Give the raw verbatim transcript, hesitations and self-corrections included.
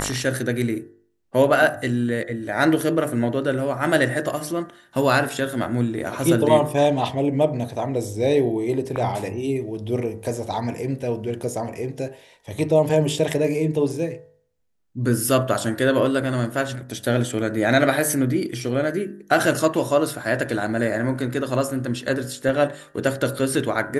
مش الشرخ ده جه ليه. هو بقى اللي, اللي عنده خبره في الموضوع ده، اللي هو عمل الحيطه اصلا، هو عارف الشرخ معمول ليه أو اكيد حصل طبعا ليه. فاهم احمال المبنى كانت عامله ازاي، وايه اللي طلع على ايه، والدور كذا اتعمل امتى، والدور كذا اتعمل امتى. فاكيد طبعا فاهم الشرخ ده جه امتى وازاي. بالظبط، عشان كده بقول لك انا ما ينفعش انك تشتغل الشغلانه دي. يعني انا بحس انه دي الشغلانه دي اخر خطوه خالص في حياتك العمليه. يعني ممكن كده خلاص انت مش قادر تشتغل وتاخد قصه وعجزت